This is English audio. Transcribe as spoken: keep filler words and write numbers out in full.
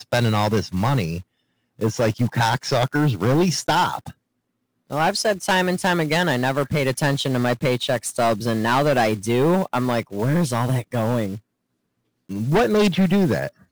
spending all this money. It's like, you cocksuckers, really stop. Well, I've said time and time again, I never paid attention to my paycheck stubs, and now that I do, I'm like, where's all that going? What made you do that?